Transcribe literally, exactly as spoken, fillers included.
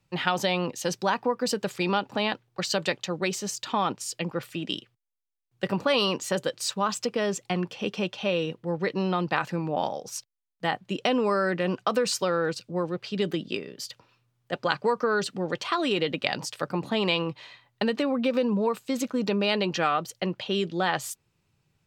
Housing says Black workers at the Fremont plant were subject to racist taunts and graffiti. The complaint says that swastikas and K K K were written on bathroom walls, that the N-word and other slurs were repeatedly used, that Black workers were retaliated against for complaining, and that they were given more physically demanding jobs and paid less.